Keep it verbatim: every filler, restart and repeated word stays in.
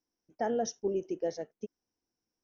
Tant les polítiques actives